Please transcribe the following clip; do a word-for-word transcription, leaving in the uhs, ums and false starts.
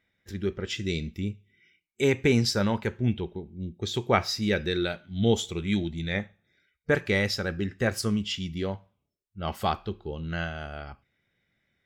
altri due precedenti e pensano che appunto questo qua sia del mostro di Udine perché sarebbe il terzo omicidio no, fatto con uh,